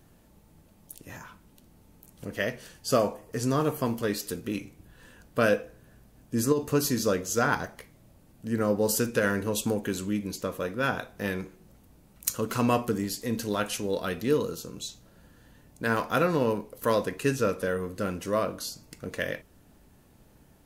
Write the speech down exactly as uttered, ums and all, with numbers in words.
Yeah. Okay? So, it's not a fun place to be. But these little pussies like Zach, you know, will sit there and he'll smoke his weed and stuff like that. And he'll come up with these intellectual idealisms. Now, I don't know for all the kids out there who've done drugs, okay?